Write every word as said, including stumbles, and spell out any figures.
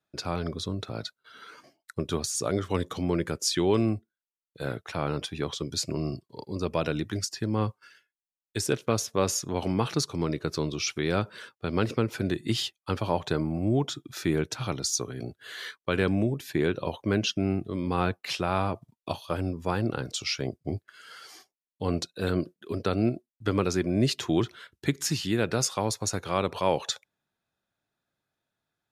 mentalen Gesundheit. Und du hast es angesprochen, die Kommunikation, äh, klar, natürlich auch so ein bisschen un, unser beider Lieblingsthema, ist etwas, was, warum macht es Kommunikation so schwer? Weil manchmal, finde ich, einfach auch der Mut fehlt, Tacheles zu reden. Weil der Mut fehlt, auch Menschen mal klar auch reinen Wein einzuschenken. Und, ähm, und dann, wenn man das eben nicht tut, pickt sich jeder das raus, was er gerade braucht.